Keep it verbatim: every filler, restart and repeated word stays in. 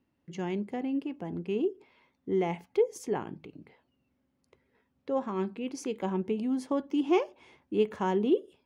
Join करेंगे, बन गई लेफ्ट स्लांटिंग। तो हाँ किड्स, ये कहाँ पे यूज़ होती है? ये खाली